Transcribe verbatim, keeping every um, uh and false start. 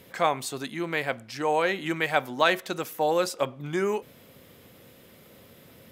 come so that you may have joy, you may have life to the fullest, a new